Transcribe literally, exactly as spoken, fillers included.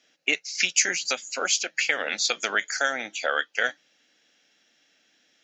It features the first appearance of the recurring character